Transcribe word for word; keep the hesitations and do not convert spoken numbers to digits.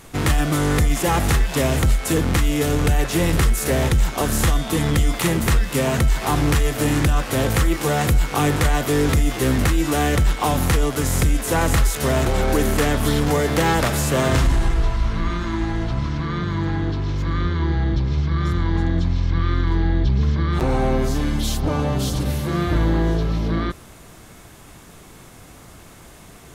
Memories after death, to be a legend instead of something you can forget. I'm living up every breath, I'd rather lead than be led. I'll fill the seats as I spread with every word that I've said. How's it supposed to feel?